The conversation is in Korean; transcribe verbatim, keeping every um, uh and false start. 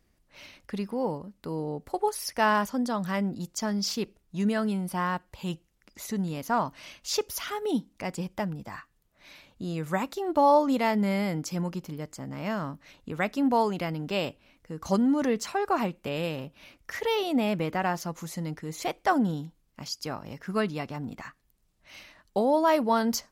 그리고 또 포보스가 선정한 이천십 유명인사 백 순위에서 십삼 위까지 했답니다. 이 Wrecking Ball이라는 제목이 들렸잖아요. 이 Wrecking Ball이라는 게 그 건물을 철거할 때 크레인에 매달아서 부수는 그 쇳덩이 아시죠? 예, 그걸 이야기합니다. All I want